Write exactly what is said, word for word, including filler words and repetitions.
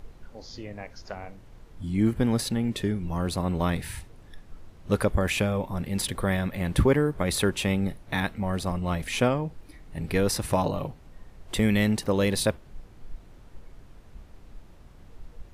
We'll see you next time. You've been listening to Mars on Life. Look up our show on Instagram and Twitter by searching at Mars on Life Show and give us a follow. Tune in to the latest episode.